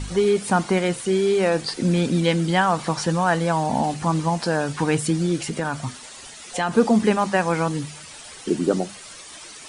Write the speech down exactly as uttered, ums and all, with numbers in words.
de s'intéresser, euh, mais il aime bien euh, forcément aller en, en point de vente euh, pour essayer, et cetera, quoi. C'est un peu complémentaire aujourd'hui. Évidemment.